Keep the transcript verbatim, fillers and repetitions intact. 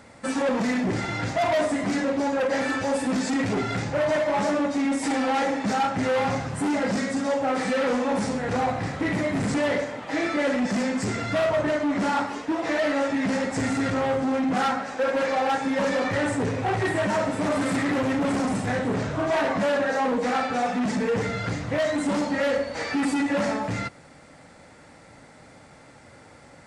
Eu vou seguindo com meu verso construtivo. Eu vou falando que isso vai dar pior se a gente não fazer o nosso melhor. Que tem que ser inteligente pra poder cuidar do meio ambiente. Se não cuidar, eu vou falar que eu já penso. O que será dos nossos filhos e do sucesso? Não vai ter melhor lugar pra viver. Eles vão ter que se ter.